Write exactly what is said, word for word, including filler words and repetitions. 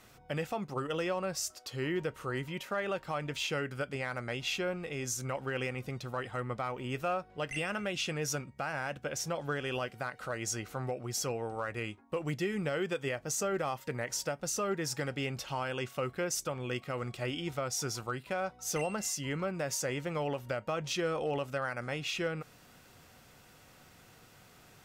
And if I'm brutally honest, too, the preview trailer kind of showed that the animation is not really anything to write home about either. Like, the animation isn't bad, but it's not really, like, that crazy from what we saw already. But we do know that the episode after next episode is going to be entirely focused on Liko and Katie versus Rika, so I'm assuming they're saving all of their budget, all of their animation,